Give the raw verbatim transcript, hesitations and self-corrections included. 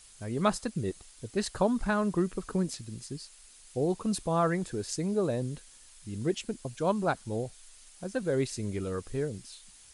Now you must admit that this compound group of coincidences, all conspiring to a single end, the enrichment of John Blackmore, has a very singular appearance.